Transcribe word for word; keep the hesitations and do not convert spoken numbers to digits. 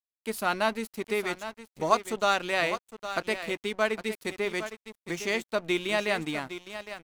ਕਿਸਾਨਾਂ ਦੀ ਸਥਿਤੀ ਵਿੱਚ ਬਹੁਤ ਸੁਧਾਰ ਲਿਆਏ ਅਤੇ ਖੇਤੀਬਾੜੀ ਦੀ ਸਥਿਤੀ ਵਿੱਚ ਵਿਸ਼ੇਸ਼ ਤਬਦੀਲੀਆਂ ਲਿਆਂਦੀਆਂ।